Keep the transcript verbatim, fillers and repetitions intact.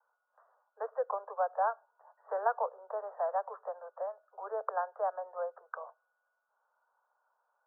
Beste kontu bat da, zelako interesa erakusten duten gure planteamenduekiko.